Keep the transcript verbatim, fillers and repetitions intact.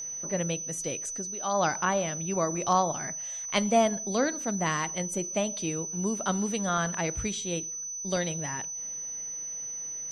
We're going to make mistakes because we all are. I am, you are, we all are. And then learn from that and say, thank you, move. I'm moving on. I appreciate learning that.